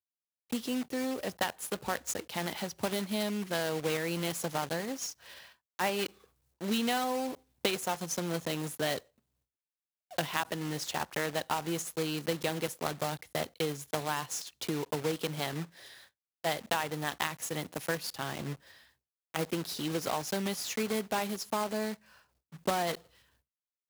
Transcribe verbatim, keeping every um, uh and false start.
peeking through, if that's the parts that Kenneth has put in him, the wariness of others. I we know, based off of some of the things that happened in this chapter, that obviously the youngest Bloodluck that is the last to awaken him, that died in that accident the first time, I think he was also mistreated by his father, but